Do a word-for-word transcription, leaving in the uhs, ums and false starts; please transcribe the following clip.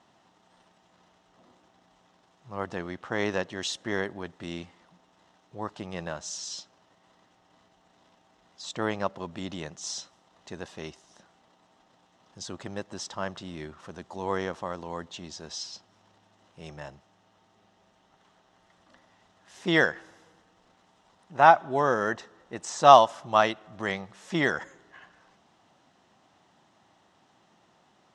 Lord, that we pray that your Spirit would be working in us, stirring up obedience to the faith. And so commit this time to you for the glory of our Lord Jesus. Amen. Fear. That word itself might bring fear.